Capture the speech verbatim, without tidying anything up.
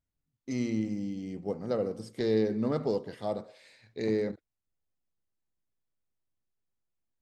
Y bueno, la verdad es que no me puedo quejar. Eh,